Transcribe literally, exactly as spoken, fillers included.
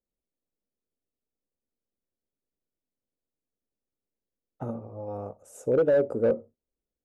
ああ、それがよくが、